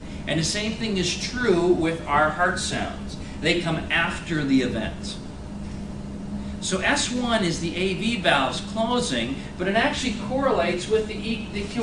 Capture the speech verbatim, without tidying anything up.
And the same thing is true with our heart sounds. They come after the event. So S one is the A V valves closing, but it actually correlates with the, e the